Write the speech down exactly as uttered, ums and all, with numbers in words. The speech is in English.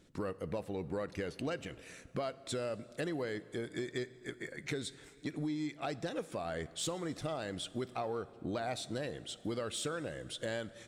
Buffalo broadcast legend. But um, anyway, because we identify so many times with our last names, with our surnames, and